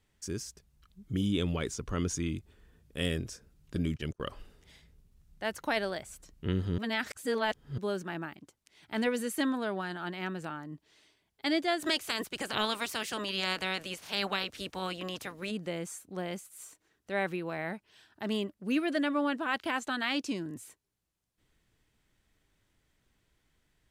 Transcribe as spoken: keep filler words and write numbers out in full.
racist, me and white supremacy, and the new Jim Crow. That's quite a list. Mm-hmm. Blows my mind. And there was a similar one on Amazon. And it does make sense because all over social media, there are these, hey, white people, you need to read this lists. They're everywhere. I mean, we were the number one podcast on iTunes.